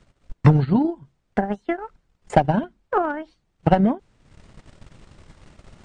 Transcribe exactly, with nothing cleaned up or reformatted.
Bonjour. Bonjour. Ça va? Oui. Vraiment?